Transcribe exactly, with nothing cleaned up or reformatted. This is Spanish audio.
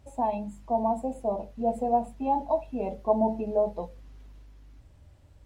Sainz como asesor y a Sebastián Ogier como piloto.